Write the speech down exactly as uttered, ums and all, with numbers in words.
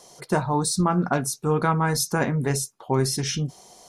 Hausmann als Bürgermeister im westpreußischen